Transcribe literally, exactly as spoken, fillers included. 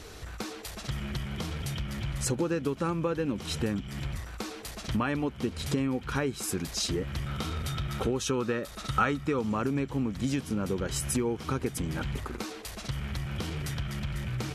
そこで土壇場での起点、前もって危険を回避する知恵、交渉で相手を丸め込む技術などが必要不可欠になってくる。